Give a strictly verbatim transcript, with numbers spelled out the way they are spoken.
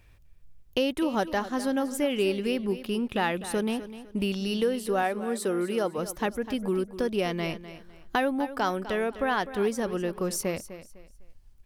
এইটো হতাশাজনক যে ৰে'লৱে বুকিং ক্লাৰ্কজনে দিল্লীলৈ যোৱাৰ মোৰ জৰুৰী অৱস্থাৰ প্ৰতি গুৰুত্ব দিয়া নাই আৰু মোক কাউণ্টাৰৰ পৰা আঁতৰি যাবলৈ কৈছে।